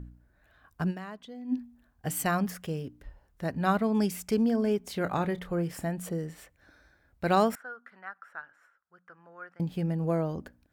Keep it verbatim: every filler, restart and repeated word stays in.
Imagine a soundscape that not only stimulates your auditory senses, but also connects us with the more than human world.